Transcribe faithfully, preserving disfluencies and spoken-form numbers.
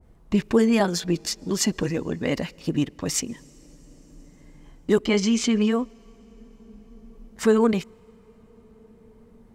Después de Auschwitz no se puede volver a escribir poesía. Lo que allí se vio fue un